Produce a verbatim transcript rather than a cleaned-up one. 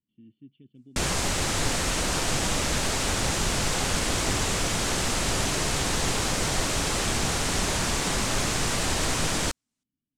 只是切身不满。